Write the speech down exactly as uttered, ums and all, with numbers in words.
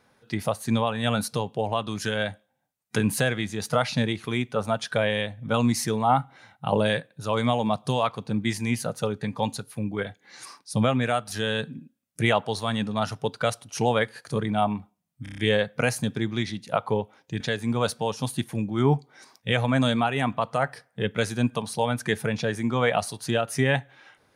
Tí fascinovali nielen z toho pohľadu, že ten servis je strašne rýchly, tá značka je veľmi silná, ale zaujímalo ma to, ako ten biznis a celý ten koncept funguje. Som veľmi rád, že prijal pozvanie do nášho podcastu človek, ktorý nám vie presne priblížiť, ako tie franchisingové spoločnosti fungujú. Jeho meno je Marián Patak, je prezidentom Slovenskej franchisingovej asociácie